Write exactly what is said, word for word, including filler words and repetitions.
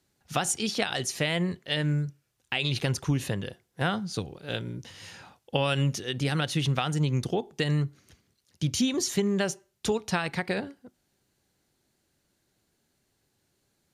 Was ich ja als Fan ähm, eigentlich ganz cool finde. Ja, so. Ähm, und die haben natürlich einen wahnsinnigen Druck, denn die Teams finden das total kacke,